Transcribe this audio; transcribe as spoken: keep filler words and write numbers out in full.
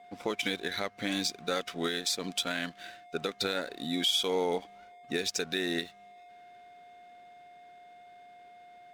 Unfortunately, it happens that way sometimes. The doctor you saw yesterday